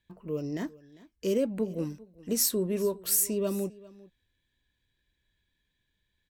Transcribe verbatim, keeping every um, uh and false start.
lwonna era ebbugumu lisuubirwa okusiiba mu